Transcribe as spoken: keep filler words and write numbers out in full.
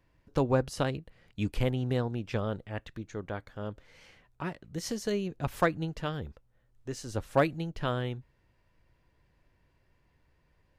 the website. You can email me, john at depetro dot com. I, this is a, a frightening time. This is a frightening time.